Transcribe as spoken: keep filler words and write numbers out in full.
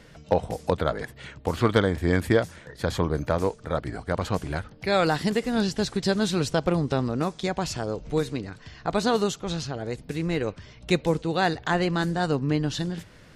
Ojo, otra vez. Por suerte la incidencia se ha solventado rápido. ¿Qué ha pasado, Pilar? Claro, la gente que nos está escuchando se lo está preguntando, ¿no? ¿Qué ha pasado? Pues mira, ha pasado dos cosas a la vez. Primero, que Portugal ha demandado menos energía.